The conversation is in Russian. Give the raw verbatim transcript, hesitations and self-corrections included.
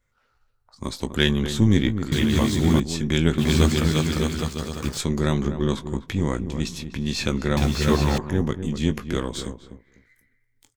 С наступлением сумерек позволить себе легкий завтрак: пятьсот грамм жигулевского пива, двести пятьдесят грамм черного хлеба и две папиросы.